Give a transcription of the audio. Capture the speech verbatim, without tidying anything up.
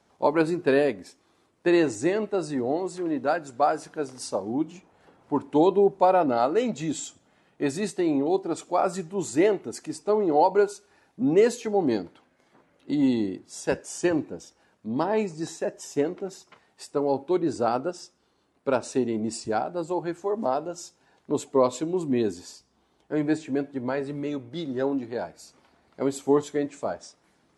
Obras entregues, trezentas e onze unidades básicas de saúde por todo o Paraná. Além disso, existem outras quase duzentas que estão em obras neste momento. E setecentas, mais de setecentas, estão autorizadas para serem iniciadas ou reformadas nos próximos meses. É um investimento de mais de meio bilhão de reais. É um esforço que a gente faz